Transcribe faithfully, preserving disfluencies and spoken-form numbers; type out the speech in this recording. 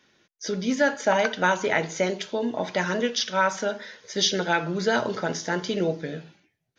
Zu dieser Zeit war sie ein Zentrum auf der Handelsstraße zwischen Ragusa und Konstantinopel.